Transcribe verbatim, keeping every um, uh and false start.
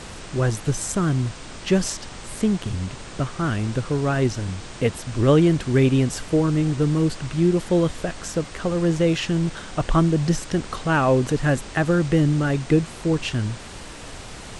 Was the sun just sinking behind the horizon, its brilliant radiance forming the most beautiful effects of colorization upon the distant clouds it has ever been my good fortune